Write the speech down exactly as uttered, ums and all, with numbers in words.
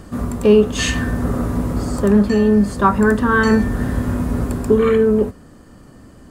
H seventeen, stop hammer time, blue,